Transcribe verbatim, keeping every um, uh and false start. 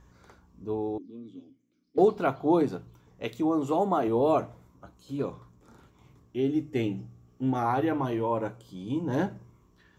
do, do anzol. Outra coisa é que o anzol maior, aqui ó, ele tem uma área maior aqui, né?